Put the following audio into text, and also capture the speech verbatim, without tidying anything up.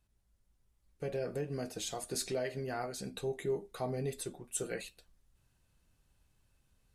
Bei der Weltmeisterschaft des gleichen Jahres in Tokio kam er nicht so gut zurecht.